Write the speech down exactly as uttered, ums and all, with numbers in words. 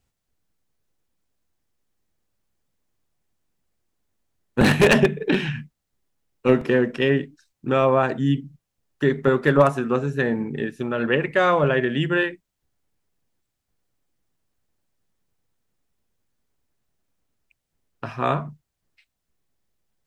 Ok, ok. No, va. ¿Y qué, pero qué lo haces? ¿Lo haces en, es en una alberca o al aire libre? Ajá.